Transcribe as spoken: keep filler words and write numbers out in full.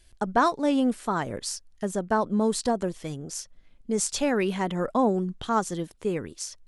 About laying fires, as about most other things, Miss Terry had her own positive theories.